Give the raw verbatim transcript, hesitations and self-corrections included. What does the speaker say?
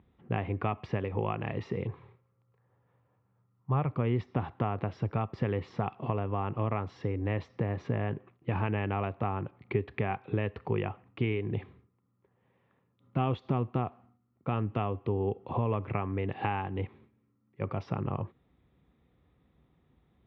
näihin kapselihuoneisiin. Marko istahtaa tässä kapselissa olevaan oranssiin nesteeseen ja häneen aletaan kytkeä letkuja kiinni. Taustalta kantautuu hologrammin ääni, joka sanoo: